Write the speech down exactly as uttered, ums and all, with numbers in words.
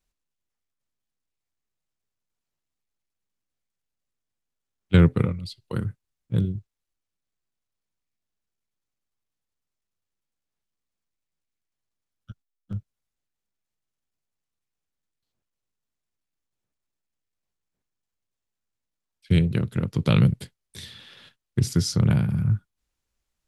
Claro, pero no se puede. El, sí, yo creo totalmente. Esta es una,